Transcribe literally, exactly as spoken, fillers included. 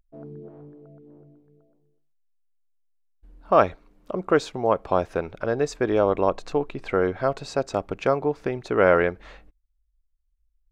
Hi, I'm Chris from WhitePython, and in this video I'd like to talk you through how to set up a jungle themed terrarium